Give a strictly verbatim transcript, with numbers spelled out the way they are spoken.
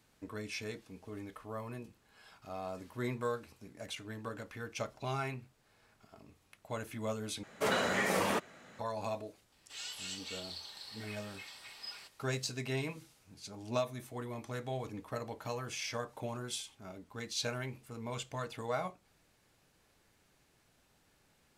in great shape, including the Cronin, uh, the Greenberg, the extra Greenberg up here, Chuck Klein, um, quite a few others, Carl Hubble, and uh, many other greats of the game. It's a lovely forty-one play ball with incredible colors, sharp corners, uh, great centering for the most part throughout.